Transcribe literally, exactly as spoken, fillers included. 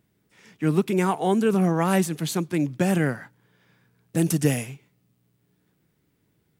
You're looking out onto the horizon for something better than today.